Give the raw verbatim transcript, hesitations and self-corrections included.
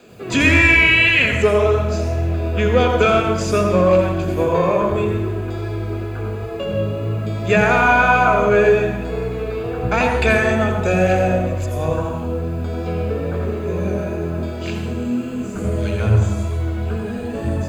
Jesus, you have done so much for me. Yahweh, I cannot tell it all. Yeah. Jesus,